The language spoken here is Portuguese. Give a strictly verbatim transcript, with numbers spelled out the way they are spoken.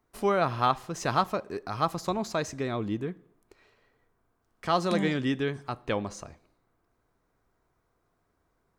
for a Rafa, se a Rafa, a Rafa só não sai se ganhar o líder. Caso ela é. ganhe o líder, a Thelma sai.